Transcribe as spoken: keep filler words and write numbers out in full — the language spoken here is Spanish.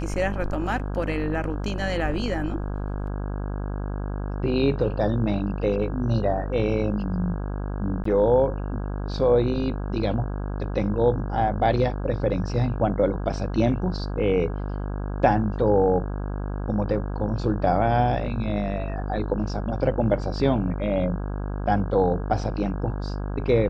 quisieras retomar por el, la rutina de la vida, ¿no? Sí, totalmente. Mira, eh, yo soy, digamos, tengo ah, varias preferencias en cuanto a los pasatiempos, eh, tanto como te consultaba en, eh, al comenzar nuestra conversación, eh, tanto pasatiempos que